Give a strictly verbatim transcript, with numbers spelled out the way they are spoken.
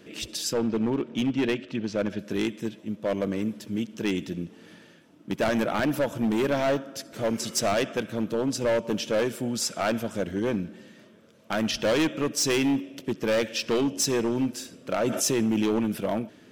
sondern nur indirekt über seine Vertreter im Parlament mitreden. Mit einer einfachen Mehrheit kann zurzeit der Kantonsrat den Steuerfuß einfach erhöhen. Ein Steuerprozent beträgt stolze rund dreizehn Millionen Franken.